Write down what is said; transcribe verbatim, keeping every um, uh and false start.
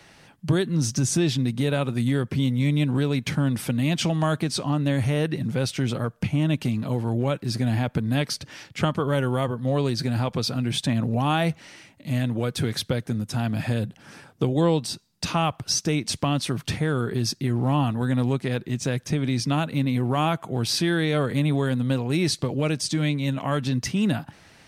Britain's decision to get out of the European Union really turned financial markets on their head. Investors are panicking over what is going to happen next. Trumpet writer Robert Morley is going to help us understand why and what to expect in the time ahead. The world's top state sponsor of terror is Iran. We're going to look at its activities not in Iraq or Syria or anywhere in the Middle East, but what it's doing in Argentina.